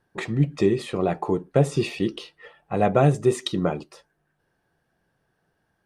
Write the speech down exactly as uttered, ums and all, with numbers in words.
donc muté sur la côte Pacifique, à la base d'Esquimalt.